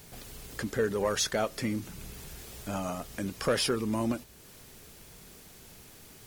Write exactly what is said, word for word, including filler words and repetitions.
compared to our scout team uh, and the pressure of the moment.